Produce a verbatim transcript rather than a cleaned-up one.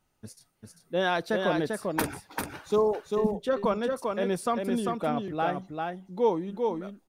Then I check then on I it. Check on it. So so check on it, check on and it's something, and it's something you, can, you apply. can apply. Go, you go. You,